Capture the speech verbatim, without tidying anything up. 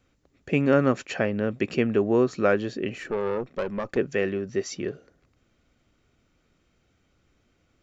Ping An of China became the world's largest insurer by market value this year